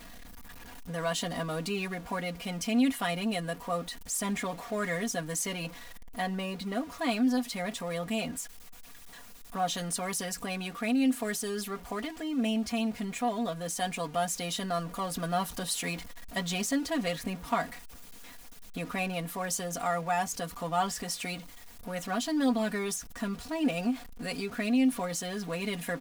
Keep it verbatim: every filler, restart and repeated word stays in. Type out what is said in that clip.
The Russian M O D reported continued fighting in the, quote, central quarters of the city and made no claims of territorial gains. Russian sources claim Ukrainian forces reportedly maintain control of the central bus station on Kosmonavtov Street, adjacent to Verkhny Park. Ukrainian forces are west of Kovalska Street, with Russian mill bloggers complaining that Ukrainian forces waited for